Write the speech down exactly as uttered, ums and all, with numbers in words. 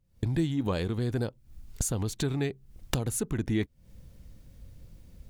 എന്റെ ഈ വയറുവേദന സെമസ്റ്ററിനെ തടസ്സപ്പെടുത്തിയേ